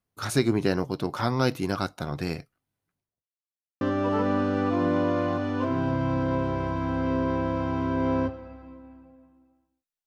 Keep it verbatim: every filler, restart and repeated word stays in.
稼ぐみたいなことを考えていなかったので。